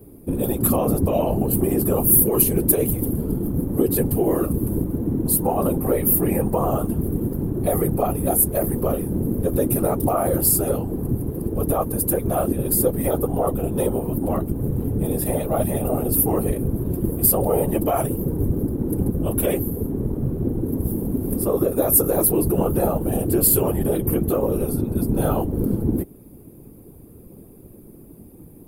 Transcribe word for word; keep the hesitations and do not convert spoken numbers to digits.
and he causes all, which means he's going to force you to take it. Rich and poor, small and great, free and bond. Everybody, that's everybody, that they cannot buy or sell without this technology, except he has the mark of the name of his mark in his hand, right hand or in his forehead. It's somewhere in your body. Okay? So that, that's that's what's going down, man. Just showing you that crypto is, is now